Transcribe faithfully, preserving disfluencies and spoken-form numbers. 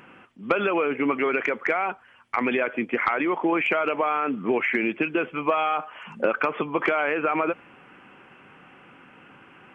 بل لەوە هجوومە گەورەکە بکە عملیات انتحاری وەکەوەی شارەبان بۆ شوێنی تر دەست ببە قەسب بکە هێز ئامادە